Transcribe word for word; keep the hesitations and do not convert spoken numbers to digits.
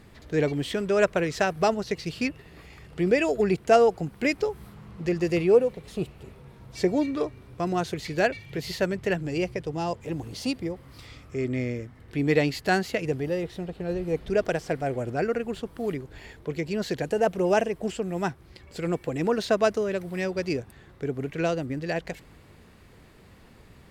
Desde la Comisión de Obras Paralizadas vamos a exigir, primero, un listado completo del deterioro que existe. Segundo, vamos a solicitar precisamente las medidas que ha tomado el municipio en eh, primera instancia y también la Dirección Regional de Arquitectura para salvaguardar los recursos públicos, porque aquí no se trata de aprobar recursos nomás. Nosotros nos ponemos los zapatos de la comunidad educativa, pero por otro lado también de la arca.